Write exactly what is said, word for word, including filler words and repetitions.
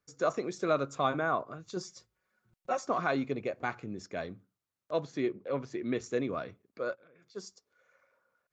I think we still had a timeout. I just that's not how you're going to get back in this game. Obviously, it, obviously it missed anyway, but just